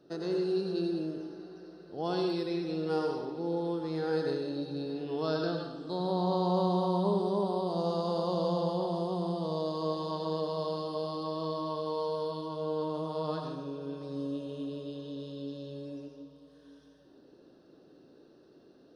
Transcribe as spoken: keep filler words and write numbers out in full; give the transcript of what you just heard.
عليهم غير المغضوب عليهم ولا الضالين.